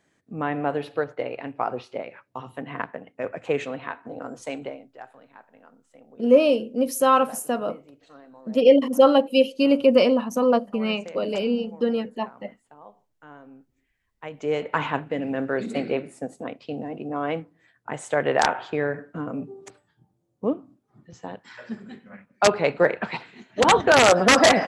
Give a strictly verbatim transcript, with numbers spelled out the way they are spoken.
My mother's birthday and Father's Day often happen, occasionally happening on the same day and definitely happening on the same week. ليه؟ نفسي أعرف That was a السبب. busy time دي already. إيه اللي حصل لك فيه؟ احكي لي كده إيه اللي حصل لك I want to هناك say a ولا إيه couple more الدنيا words about بتاعتك؟ myself. Um, I did, I have been a member of Saint David's since nineteen ninety-nine. I started out here. Um, whoop, is that? Okay, great. Okay. Welcome. Okay.